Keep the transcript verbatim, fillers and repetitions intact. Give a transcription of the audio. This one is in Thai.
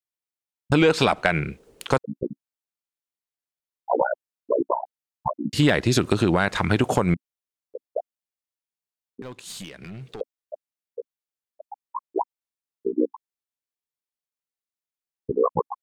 ถ้าเลือกสลับกันก็ที่ใหญ่ที่สุดก็คือว่าทำให้ทุกคนเราเขียนตัว